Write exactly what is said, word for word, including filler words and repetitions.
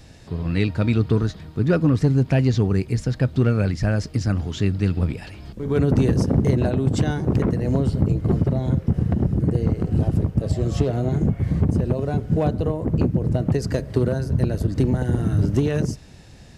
Coronel Camilo Torres, pues dio a conocer detalles sobre estas capturas realizadas en San José del Guaviare. Muy buenos días. En la lucha que tenemos en contra de la afectación ciudadana, se logran cuatro importantes capturas en los últimos días.